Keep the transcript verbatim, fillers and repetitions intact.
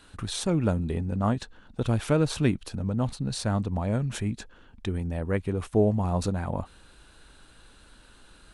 It was so lonely in the night that I fell asleep to the monotonous sound of my own feet doing their regular four miles an hour.